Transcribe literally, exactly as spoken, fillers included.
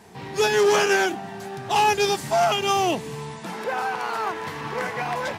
They win it! On to the final! Yeah! We're going